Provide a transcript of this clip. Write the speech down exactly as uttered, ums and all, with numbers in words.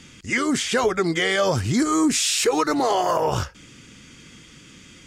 You showed 'em, Gale. You showed 'em all.